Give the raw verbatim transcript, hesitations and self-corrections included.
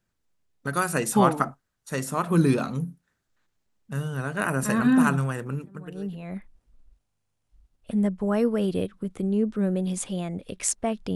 แล้วก็ใส่ซอสฝัก Oh, ใส่ซอสถั่วเหลืองเออแล้วก็อาจจะใส่น้ำตาลลงไปมันมันเป็นอะไรin here. And the boy waited with the new broom in his hand, expecting